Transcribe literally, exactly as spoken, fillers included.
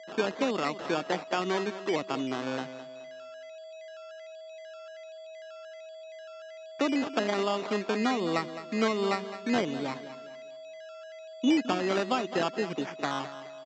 Seurauksia tästä on ollut tuotannolle. Todistajan lausunto nolla nolla neljä. Niitä ei ole vaikea puhdistaa.